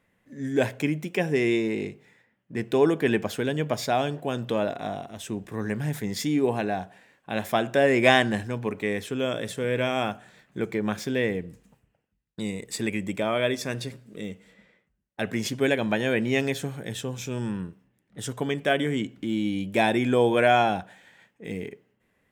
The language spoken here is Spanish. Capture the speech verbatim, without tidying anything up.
las críticas de, de todo lo que le pasó el año pasado en cuanto a, a, a sus problemas defensivos, a la, a la falta de ganas, ¿no? Porque eso, eso era lo que más se le, eh, se le criticaba a Gary Sánchez. Eh, al principio de la campaña venían esos, esos, um, esos comentarios y, y Gary logra... Eh,